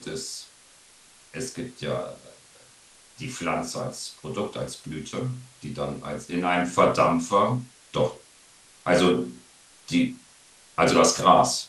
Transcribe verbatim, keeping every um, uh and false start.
es, es gibt ja die Pflanze als Produkt, als Blüte, die dann als in einem Verdampfer, doch, also die, also das Gras